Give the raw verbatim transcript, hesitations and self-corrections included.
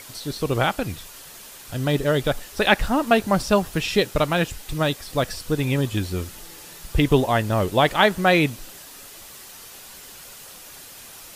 It's just sort of happened. I made Eric die. It's like, I can't make myself for shit, but I managed to make, like, splitting images of people I know. Like, I've made...